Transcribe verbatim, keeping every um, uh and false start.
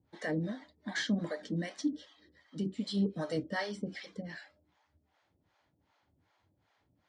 mentalement en chambre climatique d'étudier en détail ces critères.